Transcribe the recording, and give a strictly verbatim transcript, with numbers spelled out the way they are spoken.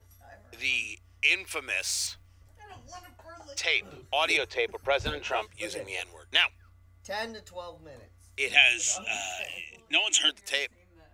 the infamous tape, audio tape of President Trump using the N-word. Now, ten to twelve minutes. It has, uh, no one's heard the tape.